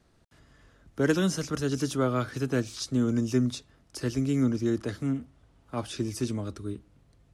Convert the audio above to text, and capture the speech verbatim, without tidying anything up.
Барилгын салбарт ажиллаж байгаа хятад ажилчны үнэлэмж цалингийн үнэлгээг дахин авч хэлэлцэж магадгүй.